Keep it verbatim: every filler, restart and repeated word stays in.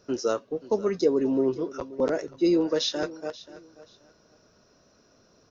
kuko burya buri muntu akora ibyo yumva ashaka